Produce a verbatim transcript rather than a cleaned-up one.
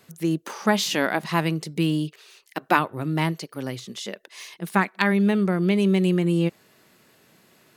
the pressure of having to be about romantic relationship. In fact, I remember many, many, many years